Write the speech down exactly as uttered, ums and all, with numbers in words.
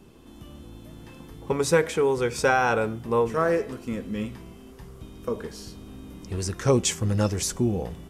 Homosexuals are sad and lonely. Try it looking at me. Focus. He was a coach from another school.